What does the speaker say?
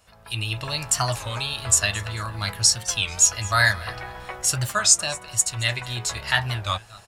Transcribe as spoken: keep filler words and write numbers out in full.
enabling telephony inside of your Microsoft Teams environment. So the first step is to navigate to admin dot